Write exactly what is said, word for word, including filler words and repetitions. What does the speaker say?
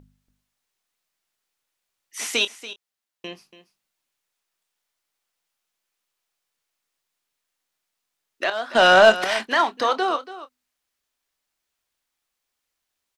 Sim, sim. Aham. Não, todo